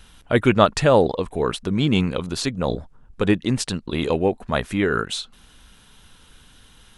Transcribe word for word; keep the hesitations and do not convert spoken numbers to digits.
I could not tell, of course, the meaning of the signal, but it instantly awoke my fears.